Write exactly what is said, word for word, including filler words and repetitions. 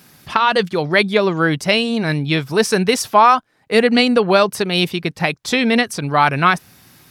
part of your regular routine and you've listened this far, it'd mean the world to me if you could take two minutes and write a nice